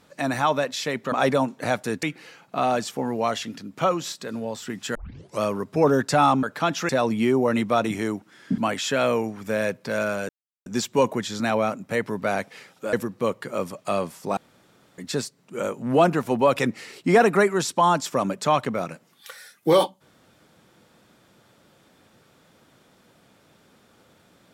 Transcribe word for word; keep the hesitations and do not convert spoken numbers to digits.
and how that shaped our, I don't have to, uh, as former Washington Post and Wall Street Journal uh, reporter, Tom, our country, tell you or anybody who my show that uh, this book, which is now out in paperback, the favorite book of, of life. Just a wonderful book. And you got a great response from it. Talk about it. Well,